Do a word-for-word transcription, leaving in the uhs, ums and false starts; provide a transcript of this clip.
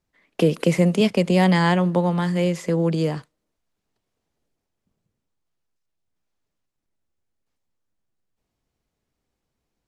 que, que sentías que te iban a dar un poco más de seguridad?